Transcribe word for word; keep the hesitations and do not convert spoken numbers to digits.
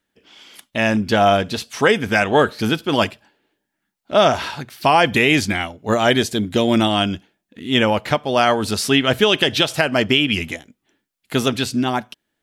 and uh, just pray that that works. Because it's been like, uh, like five days now where I just am going on, you know, a couple hours of sleep. I feel like I just had my baby again because I'm just not